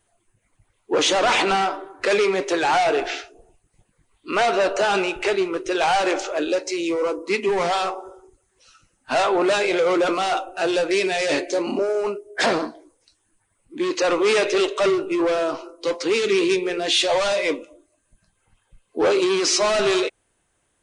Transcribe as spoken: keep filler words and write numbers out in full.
وشرحنا كلمة العارف. ماذا تعني كلمة العارف التي يرددها هؤلاء العلماء الذين يهتمون بتربية القلب وتطهيره من الشوائب وإيصال